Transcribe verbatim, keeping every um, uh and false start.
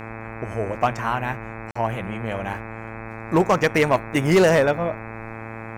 โอ้โหตอนเช้านะพอเห็นอีเมลนะลุกออกจากเตียงแบบอย่างนี้เลยแล้วก็